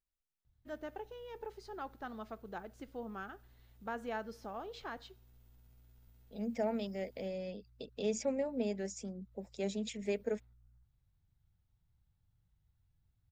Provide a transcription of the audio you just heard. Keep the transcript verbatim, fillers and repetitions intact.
Até para quem é profissional que está numa faculdade, se formar, baseado só em chat. Então, amiga, é, esse é o meu medo, assim, porque a gente vê